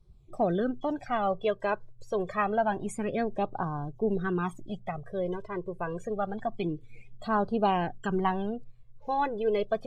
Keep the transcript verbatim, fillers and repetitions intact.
ขอเริ่มต้นข่าวเกี่ยวกับสงครามระหว่างอิสราเอลกับอ่ากลุ่มฮามาสอีกตามเคยเนาะท่านผู้ฟังซึ่งว่ามันก็เป็นข่าวที่ว่ากำลังฮ้อนอยู่ในปัจ